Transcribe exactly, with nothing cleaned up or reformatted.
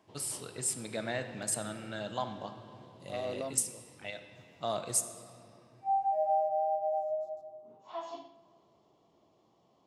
بص، اسم جماد مثلا لمبة. اه آه اسم لمبة. حيوان. اه اسم.